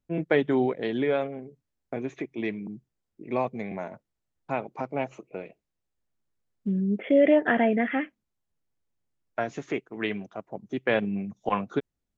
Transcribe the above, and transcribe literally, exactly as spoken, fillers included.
เพิ่งไปดูไอ้เรื่อง Pacific Rim อีกรอบหนึ่งมาภาคภาคแรกสุดเลย อืมชื่อเรื่องอะไรนะคะ Pacific Rim ครับผมที่เป็นคนขึ้น